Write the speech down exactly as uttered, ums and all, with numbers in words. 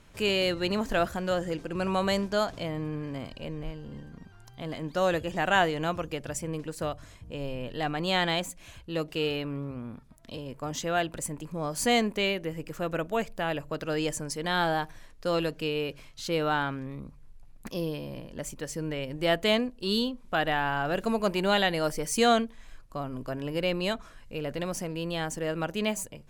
que venimos trabajando desde el primer momento en, en, el, en, en todo lo que es la radio, ¿no? Porque trasciende incluso eh, la mañana, es lo que eh, conlleva el presentismo docente, desde que fue propuesta, los cuatro días sancionada, todo lo que lleva eh, la situación de, de Aten, y para ver cómo continúa la negociación con, con el gremio, eh, la tenemos en línea Soledad Martínez, eh,